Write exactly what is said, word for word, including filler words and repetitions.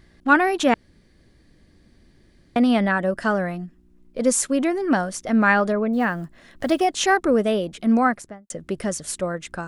Monterey Jack. Annatto coloring. It is sweeter than most and milder when young, but it gets sharper with age and more expensive because of storage costs.